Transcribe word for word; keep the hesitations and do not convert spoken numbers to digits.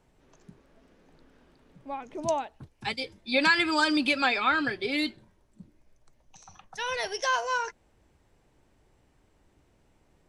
Come on, come on. I did. You're not even letting me get my armor, dude. Darn it, we got locked.